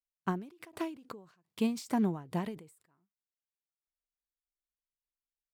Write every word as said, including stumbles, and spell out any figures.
アメリカ大陸を発見したのは誰ですか？